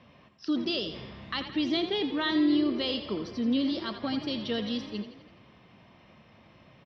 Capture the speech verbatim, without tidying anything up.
Today, I presented brand new vehicles to newly appointed judges in